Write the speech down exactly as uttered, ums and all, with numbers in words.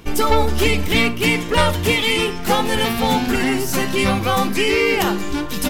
Ton qui crie, qui pleure, qui rit, comme ne le font plus ceux qui ont grandi.